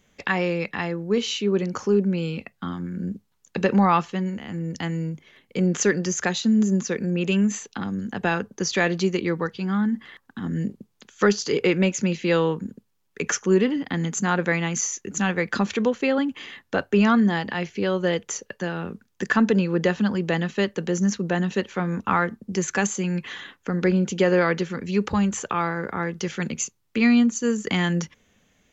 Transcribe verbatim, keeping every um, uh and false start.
I I wish you would include me um, a bit more often and and in certain discussions and certain meetings um, about the strategy that you're working on. Um, first, it, it makes me feel excluded, and it's not a very nice, it's not a very comfortable feeling. But beyond that, I feel that the the company would definitely benefit, the business would benefit from our discussing, from bringing together our different viewpoints, our our different experiences, and